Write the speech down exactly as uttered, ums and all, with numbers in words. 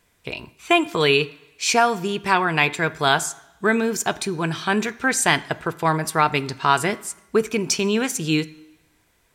Thankfully, Shell V-Power Nitro Plus removes up to one hundred percent of performance-robbing deposits with continuous use